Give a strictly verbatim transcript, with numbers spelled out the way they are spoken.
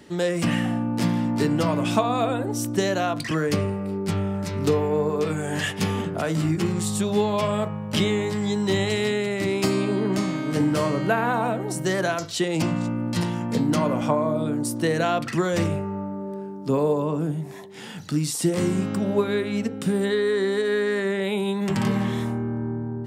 me and all the hearts that I break, Lord, I used to walk in your name, and all the lives that I've changed and all the hearts that I break, Lord, please take away the pain.